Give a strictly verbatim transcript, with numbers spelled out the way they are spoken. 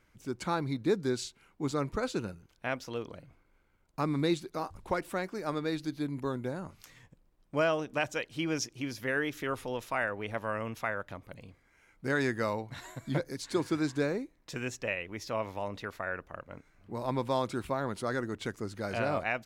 the time he did this was unprecedented. Absolutely. I'm amazed, uh, quite frankly, I'm amazed it didn't burn down. Well, that's a, he was he was very fearful of fire. We have our own fire company. There you go. you, it's still to this day? To this day. We still have a volunteer fire department. Well, I'm a volunteer fireman, so I got to go check those guys oh, out. Ab-